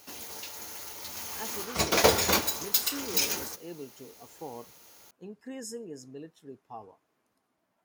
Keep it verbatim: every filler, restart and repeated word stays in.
As a result, Mitsuyo was able to afford increasing his military power.